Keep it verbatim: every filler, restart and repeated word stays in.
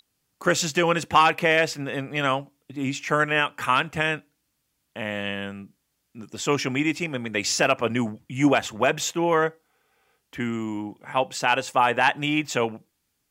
Chris is doing his podcast, and, and you know, he's churning out content. And the social media team, I mean, they set up a new U S web store to help satisfy that need. So